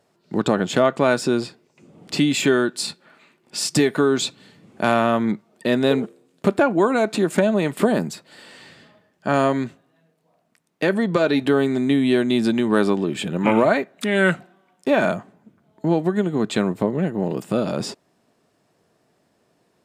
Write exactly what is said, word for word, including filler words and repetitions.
We're talking shot glasses, T-shirts, stickers, um, and then put that word out to your family and friends. Um, everybody during the new year needs a new resolution. Am I right? Yeah. Yeah. Well, we're going to go with General Public. We're not going with us.